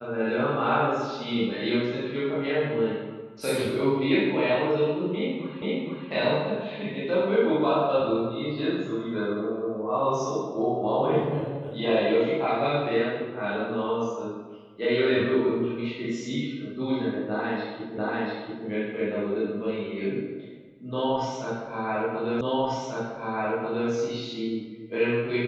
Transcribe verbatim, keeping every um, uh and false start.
velho, eu amava assistir, velho, e eu sempre via com a minha mãe. Só que eu via com ela, mas eu não dormia com ela. Então eu fui pro quarto pra dormir, Jesus, velho, um, um socorro, mal erro. E aí eu ficava vendo, cara, nossa. E aí eu lembro de uma específica, duas na verdade, que primeiro foi a da loira do banheiro. Nossa, cara, quando eu, nossa, cara, quando eu assisti, eu lembro que eu